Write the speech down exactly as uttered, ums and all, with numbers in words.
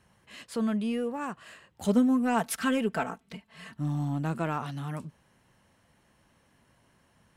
その理由は子供が疲れるからって。うん、だからあのあの